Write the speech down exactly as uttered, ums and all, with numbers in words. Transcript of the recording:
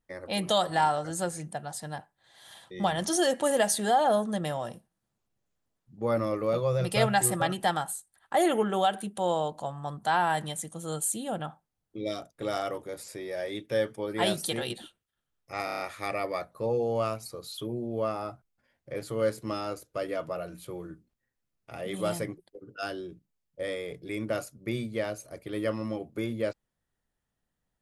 En Hércules. todos lados, esa es internacional. Bueno, Sí. entonces después de la ciudad, ¿a dónde me voy? Bueno, luego de Me queda la una ciudad, semanita más. ¿Hay algún lugar tipo con montañas y cosas así o no? la- claro que sí, ahí te Ahí podrías quiero ir ir. a Jarabacoa, Sosúa, eso es más para allá, para el sur. Ahí vas a Bien. encontrar eh, lindas villas, aquí le llamamos villas